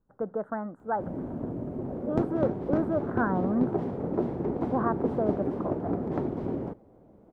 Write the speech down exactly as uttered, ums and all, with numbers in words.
the difference, like, is it is it kind to have to say a difficult thing?